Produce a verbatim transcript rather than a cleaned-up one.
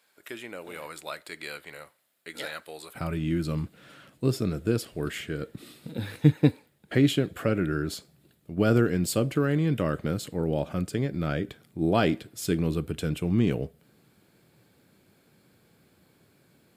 because, you know, we always like to give, you know, examples yeah. of how to use them. Listen to this horse shit. Patient predators, whether in subterranean darkness or while hunting at night, light signals a potential meal.